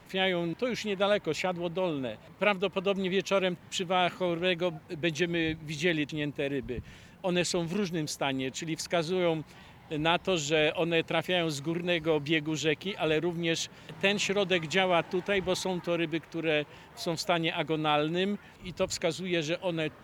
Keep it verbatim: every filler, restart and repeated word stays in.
Trafiają, to już niedaleko, Siadło Dolne. Prawdopodobnie wieczorem przy wałach Chorego będziemy widzieli tnięte ryby. One są w różnym stanie, czyli wskazują na to, że one trafiają z górnego biegu rzeki, ale również ten środek działa tutaj, bo są to ryby, które są w stanie agonalnym i to wskazuje, że one